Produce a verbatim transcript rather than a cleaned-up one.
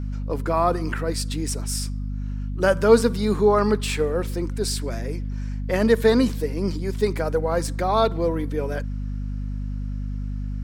of God in Christ Jesus. Let those of you who are mature think this way, and if anything you think otherwise, God will reveal that